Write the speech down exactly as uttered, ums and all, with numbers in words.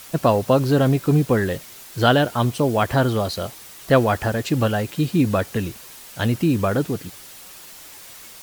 थंय पावोवपाक जर आमी कमी पडले, जाल्यार आमचो वाठार जो आसा, त्या वाठाराची भलायकी ही इबाडटली, आनी ती इबाडत वतली.